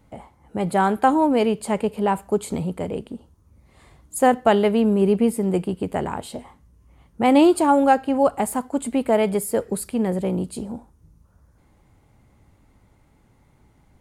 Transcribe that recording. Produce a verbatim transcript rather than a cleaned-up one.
میں جانتا ہوں میری اچھا کے خلاف کچھ نہیں کرے گی۔ سر پلوی میری بھی زندگی کی تلاش ہے، میں نہیں چاہوں گا کہ وہ ایسا کچھ بھی کرے جس سے اس کی نظریں نیچی ہوں۔